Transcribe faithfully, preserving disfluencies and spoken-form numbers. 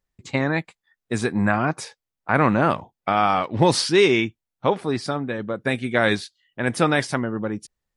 Titanic? Is it not? I don't know. Uh, we'll see. Hopefully someday. But thank you guys. And until next time, everybody.